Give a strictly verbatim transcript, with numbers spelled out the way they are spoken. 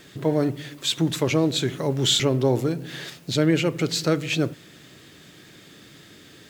Powołań współtworzących obóz rządowy zamierza przedstawić na